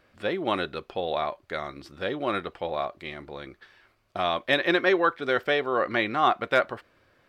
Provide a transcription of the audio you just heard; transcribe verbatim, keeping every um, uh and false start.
They wanted to pull out guns. They wanted to pull out gambling. Um, and, and it may work to their favor or it may not, but that